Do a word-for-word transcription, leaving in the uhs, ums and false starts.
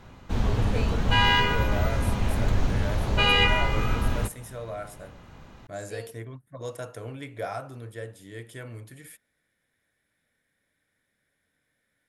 Ficar sem celular, sabe? Mas é Sim. que nem como tu falou, tá tão ligado no dia a dia que é muito difícil.